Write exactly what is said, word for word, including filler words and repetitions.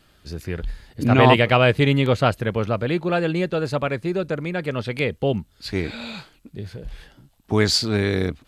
Es decir, esta no. peli que acaba de decir Íñigo Sastre, pues la película del nieto desaparecido termina que no sé qué, ¡pum! Sí. Dice... Pues eh,